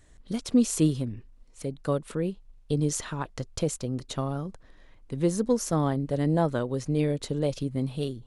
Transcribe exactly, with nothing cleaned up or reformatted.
"Let me see him," said Godfrey, in his heart detesting the child, the visible sign that another was nearer to Letty than he.